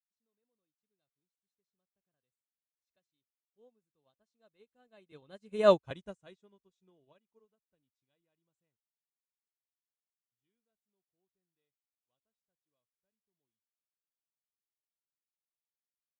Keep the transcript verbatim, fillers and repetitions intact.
私のメモの一部が紛失してしまったからです。しかし、ホームズと私がベーカー街で同じ部屋を借りた最初の年の終わり頃だったに違いありません。じゅうがつの好天で、私たちは二人とも一